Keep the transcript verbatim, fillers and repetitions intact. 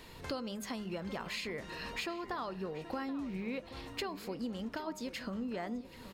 多名参议员表示，收到有关于政府一名高级成员